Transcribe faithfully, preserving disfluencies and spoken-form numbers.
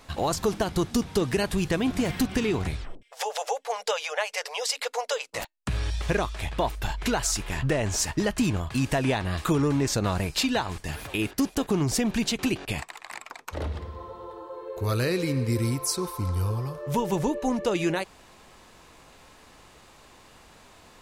Ho ascoltato tutto gratuitamente a tutte le ore. w w w punto united music punto i t. Rock, pop, classica, dance, latino, italiana, colonne sonore, chill out e tutto con un semplice click. Qual è l'indirizzo, figliolo? w w w punto united